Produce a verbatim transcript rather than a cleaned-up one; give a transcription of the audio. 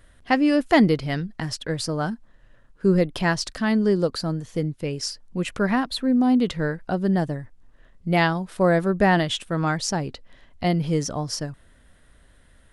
"Have you offended him?" asked Ursula, who had cast kindly looks on the thin face, which perhaps reminded her of another, now forever banished from our sight, and his also.